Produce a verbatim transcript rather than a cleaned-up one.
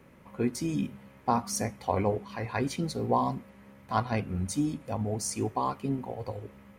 佢知白石台路係喺清水灣，但係唔知有冇小巴經嗰度